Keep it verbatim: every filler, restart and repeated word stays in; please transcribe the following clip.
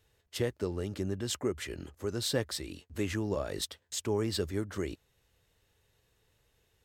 Check the link in the description for the sexy, visualized stories of your dreams.